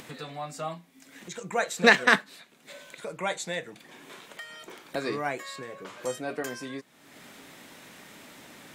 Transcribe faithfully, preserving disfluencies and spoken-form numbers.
We've done one song. It's got a great snare drum. It's got a great snare drum. Has it? Great snare drum. What snare drum is he using?